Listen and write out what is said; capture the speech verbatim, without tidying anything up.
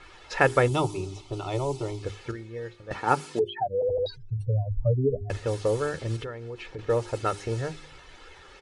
had by no means been idle during the three years and a half which had elapsed since they all partied at Hillsover, and during which the girls had not seen her.